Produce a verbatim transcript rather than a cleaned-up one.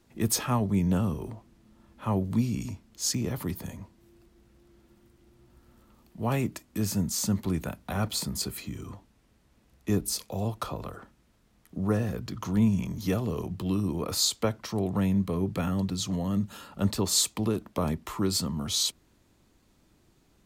It's how we know, how we see everything. White isn't simply the absence of hue. It's all color. Red, green, yellow, blue, a spectral rainbow bound as one until split by prism or sp-